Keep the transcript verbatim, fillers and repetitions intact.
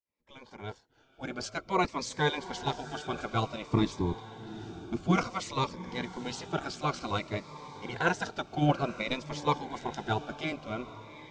gerrig oor die beskikbaarheid van skuilings vir slagoffers van geweld in die Vrystaat. 'n Vorige verslag deur die Kommissie vir Geslagsgelykheid het die ernstige tekort aan beddens vir slagoffers van geweld beklemtoon